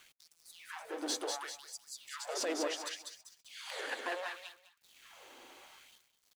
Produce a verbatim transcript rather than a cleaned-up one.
the story. Save Washington. And